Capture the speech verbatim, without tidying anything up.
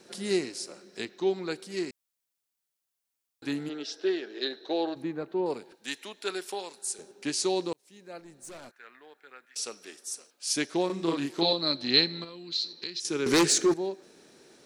Chiesa e con la Chiesa, dei ministeri e il coordinatore di tutte le forze che sono finalizzate all'opera di salvezza. Secondo l'icona di Emmaus, essere vescovo